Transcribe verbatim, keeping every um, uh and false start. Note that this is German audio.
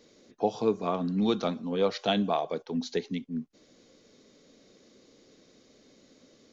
Epoche waren nur dank neuer Steinbearbeitungstechniken